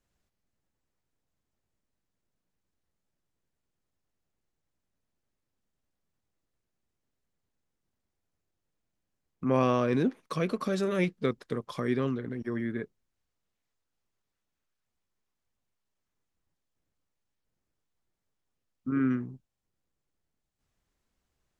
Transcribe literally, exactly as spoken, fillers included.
まあ、エヌエム 買いか買いじゃないってなってたら買いなんだよね、余裕で。うん。